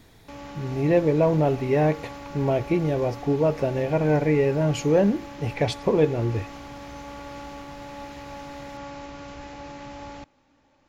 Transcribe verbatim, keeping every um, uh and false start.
Nire belaunaldiak makina bat kubata negargarri edan zuen ikastolen alde.